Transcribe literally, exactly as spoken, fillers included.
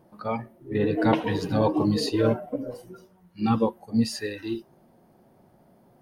bereka perezida wa komisiyo n abakomiseri